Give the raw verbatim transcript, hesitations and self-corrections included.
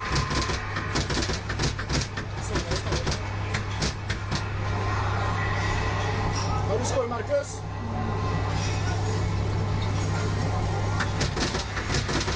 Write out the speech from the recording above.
How do you score, Marcus?